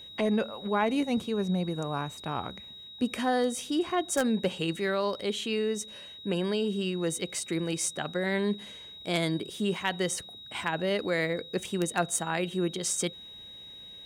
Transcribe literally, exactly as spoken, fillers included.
And why do you think he was maybe the last dog? Because he had some behavioral issues. Mainly, he was extremely stubborn, and he had this habit where if he was outside, he would just sit.